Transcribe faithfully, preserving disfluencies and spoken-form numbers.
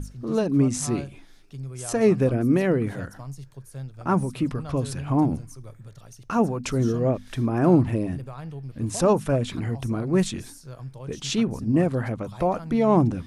Let me see. Say that I marry her. I will keep her close at home. I will train her up to my own hand, and so fashion her to my wishes, that she will never have a thought beyond them.